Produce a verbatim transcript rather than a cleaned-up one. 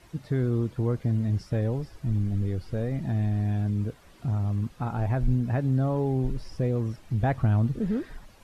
to to work in, in sales in, in the U S A, and um, I hadn't had no sales background. Mm-hmm.